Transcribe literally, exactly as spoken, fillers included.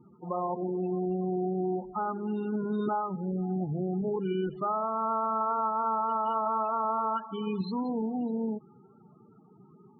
أنهم هم الفائزون